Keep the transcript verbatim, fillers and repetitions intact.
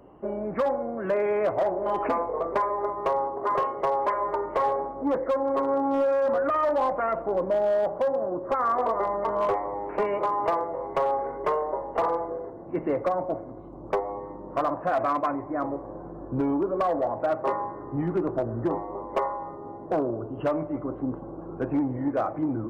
用来红一手老王把父老后唱一在刚不服气他让菜帮帮你项目男个是老王把父女个是红军哦你想这个亲戚这这个女的比男